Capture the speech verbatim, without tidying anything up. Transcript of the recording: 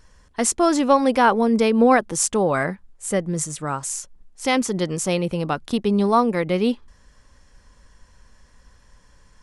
"I suppose you've only got one day more at the store," said Missus Ross. "Samson didn't say anything about keeping you longer, did he?"